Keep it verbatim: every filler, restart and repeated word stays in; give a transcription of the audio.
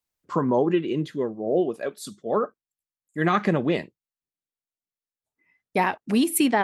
promoted into a role without support, you're not going to win. Yeah, we see that